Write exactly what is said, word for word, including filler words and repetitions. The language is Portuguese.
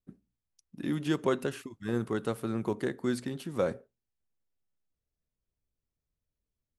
E o dia pode estar chovendo, pode estar fazendo qualquer coisa que a gente vai.